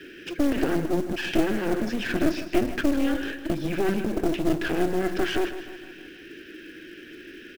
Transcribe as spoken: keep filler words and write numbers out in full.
Mit einem roten Stern haben sich für das Endturnier der jeweiligen Kontinentalmeisterschaft